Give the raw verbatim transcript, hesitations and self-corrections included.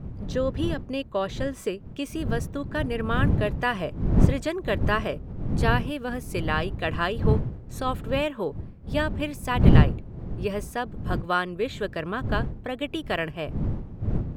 जो भी अपने कौशल से किसी वस्तु का निर्माण करता है, सृजन करता है, चाहे वह सिलाई कढ़ाई हो, सॉफ़्टवेयर हो या फिर सैटेलाइट, यह सब भगवान विश्वकर्मा का प्रगटीकरण है।